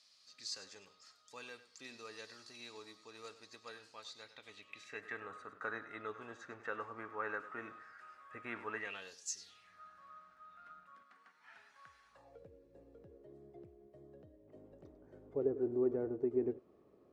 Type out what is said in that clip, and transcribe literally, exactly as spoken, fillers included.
চিকিৎসার জন্য। পয়লা এপ্রিল দু হাজার আঠারো থেকে গরিব পরিবার পেতে পারেন পাঁচ লাখ টাকা চিকিৎসার জন্য। সরকারের এই নতুন স্কিম চালু হবে পয়লা এপ্রিল থেকেই বলে জানা যাচ্ছে। পয়লা এপ্রিল দু হাজার আঠারো থেকে